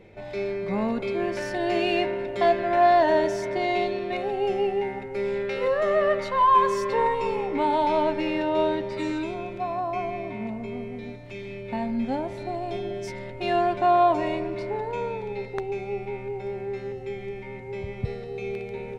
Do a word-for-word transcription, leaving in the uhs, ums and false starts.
Go to sleep and rest in me. You just dream of your tomorrow and the things you're going to be.